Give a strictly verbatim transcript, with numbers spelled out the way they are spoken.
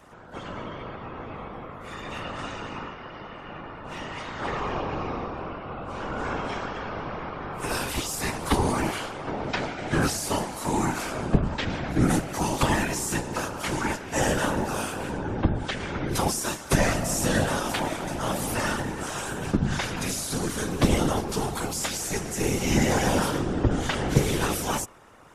Comme si c'était hier.